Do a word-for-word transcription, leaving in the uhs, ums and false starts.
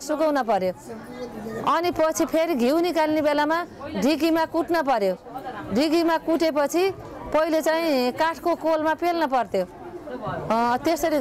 सुकाउन पर्यो अनि पछि फेरि घिउ निकाल्ने बेलामा ढिकीमा कुट्न पर्यो ढिकीमा कुटेपछि पहिले चाहिँ काठको कोलमा पेल्न पर्थ्यो त्यसरी